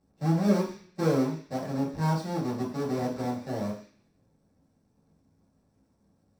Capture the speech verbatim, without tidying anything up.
Can we say that in the past movie before they had gone forward,